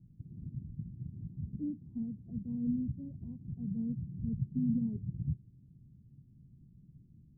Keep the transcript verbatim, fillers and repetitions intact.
It has a diameter of about thirty yards.